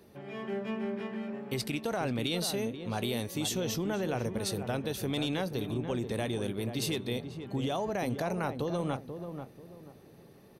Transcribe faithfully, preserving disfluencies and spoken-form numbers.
Escritora almeriense, María Enciso es una de las representantes femeninas del grupo literario del veintisiete, cuya obra encarna toda una